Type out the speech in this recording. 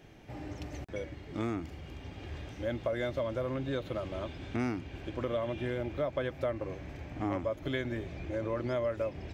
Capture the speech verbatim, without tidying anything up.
నేను పదిహేను సంవత్సరాల నుంచి చేస్తున్నా. ఇప్పుడు రామకి అప్ప చెప్తా అంటారు బతుకులేంది, నేను రోడ్డు మీద పడ్డాం.